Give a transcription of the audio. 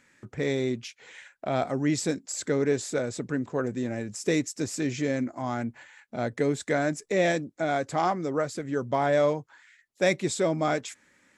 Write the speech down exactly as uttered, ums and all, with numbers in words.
page, uh, a recent SCOTUS, uh, Supreme Court of the United States decision on uh, ghost guns. And uh, Tom, the rest of your bio, thank you so much